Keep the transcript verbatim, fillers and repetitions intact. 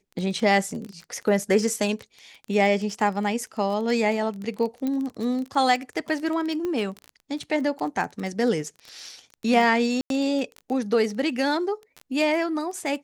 A gente é assim, se conhece desde sempre. E aí a gente tava na escola e aí ela brigou com um, um colega que depois virou um amigo meu. A gente perdeu o contato, mas beleza. E aí os dois brigando e eu não sei